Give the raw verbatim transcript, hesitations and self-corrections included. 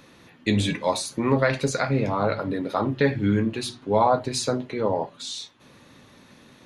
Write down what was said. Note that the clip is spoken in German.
Im Südosten reicht das Areal an den Rand der Höhen des Bois de Saint-Georges.